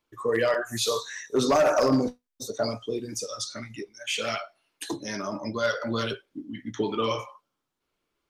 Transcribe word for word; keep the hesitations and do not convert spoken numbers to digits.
choreography. So there's a lot of elements that kind of played into us kind of getting that shot. And um, I'm glad I'm glad it, we, we pulled it off.